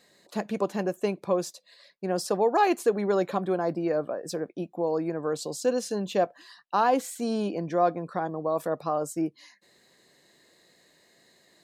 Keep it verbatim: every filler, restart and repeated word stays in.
T- people tend to think post, you know, civil rights that we really come to an idea of a sort of equal universal citizenship. I see in drug and crime and welfare policy